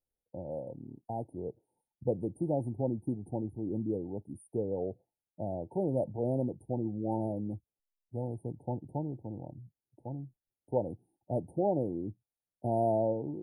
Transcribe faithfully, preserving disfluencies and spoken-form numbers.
um, accurate. But the two thousand twenty-two to twenty-three N B A rookie scale, uh, according to that, Branham at twenty-one, what was it, twenty, twenty or twenty-one? twenty? twenty. At twenty, uh,